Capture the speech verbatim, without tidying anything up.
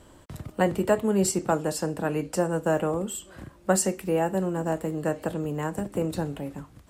L'entitat municipal descentralitzada d'Aroz va ser creada en una data indeterminada temps enrere.